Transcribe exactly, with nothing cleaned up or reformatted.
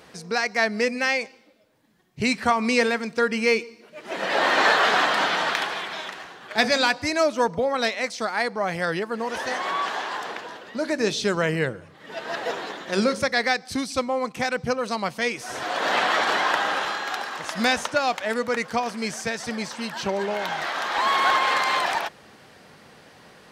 This black guy, Midnight, he called me eleven thirty-eight. And then Latinos were born with like extra eyebrow hair. You ever notice that? Look at this shit right here. It looks like I got two Samoan caterpillars on my face. It's messed up. Everybody calls me Sesame Street Cholo.